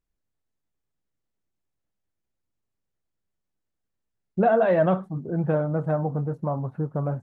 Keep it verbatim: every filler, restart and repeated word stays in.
لا لا، يعني اقصد انت مثلا ممكن تسمع موسيقى